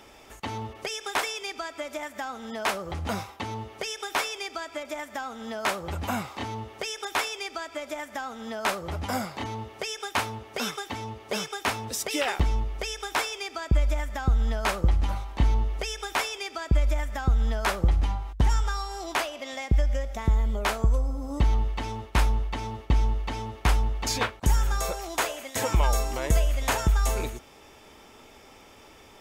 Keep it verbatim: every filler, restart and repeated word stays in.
People seen it, but they just don't know. People seen it, but they just don't know. People seen it, but they just don't know. People, people, people, people, people seen it, but they just don't know. People seen it, but they just don't know. Come on, baby, let the good time roll. Come on, baby, come on, man.